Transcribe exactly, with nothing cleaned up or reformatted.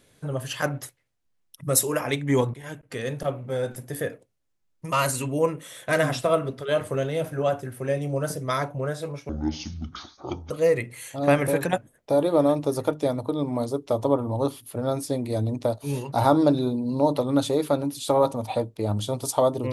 ان مفيش حد مسؤول عليك بيوجهك، انت بتتفق مع الزبون. انا مم. هشتغل بالطريقه الفلانيه في الوقت الفلاني، مناسب معاك مناسب مش مناسب بتشوف حد غيري. آه، فاهم ت- الفكره؟ تقريبا آه، انت ذكرت يعني كل المميزات تعتبر اللي موجوده في الفريلانسنج. يعني انت مم. اهم النقطه اللي انا شايفها ان انت تشتغل وقت ما تحب، يعني مش لازم تصحى بدري